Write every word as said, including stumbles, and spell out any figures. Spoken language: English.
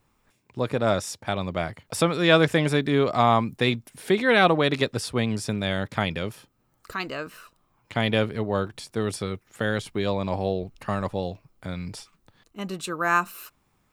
Look at us, pat on the back. Some of the other things they do, um, they figured out a way to get the swings in there, kind of. Kind of. Kind of. It worked. There was a Ferris wheel and a whole carnival and... And a giraffe.